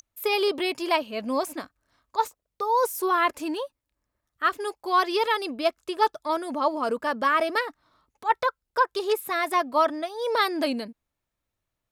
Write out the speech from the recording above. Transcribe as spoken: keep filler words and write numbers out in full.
सेलिब्रेटीलाई हेर्नुहोस् न, कस्तो स्वार्थी नि! आफ्नो करियर अनि व्यक्तिगत अनुभवहरूका बारेमा पटक्क केही साझा गर्नै मान्दैनन्।